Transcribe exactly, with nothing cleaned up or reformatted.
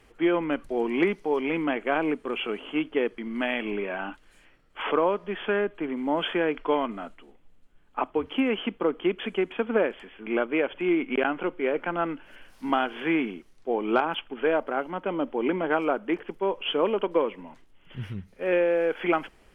το οποίο με πολύ πολύ μεγάλη προσοχή και επιμέλεια φρόντισε τη δημόσια εικόνα του. Από εκεί έχει προκύψει και η ψευδαίσθηση. Δηλαδή αυτοί οι άνθρωποι έκαναν μαζί πολλά σπουδαία πράγματα με πολύ μεγάλο αντίκτυπο σε όλο τον κόσμο. Mm-hmm. Ε, φιλανθρώποι